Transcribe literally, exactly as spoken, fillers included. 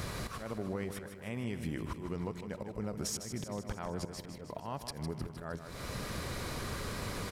incredible way for any of you who have been looking to open up the psychedelic powers I speak of often with regard